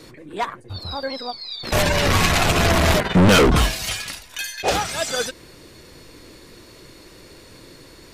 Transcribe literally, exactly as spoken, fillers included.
Yeah, I'll do it. No. Oh, that does it.